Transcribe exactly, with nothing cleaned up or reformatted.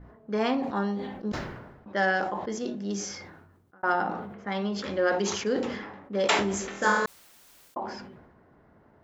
Then on the opposite this uh, signage and the rubbish chute, there is some box.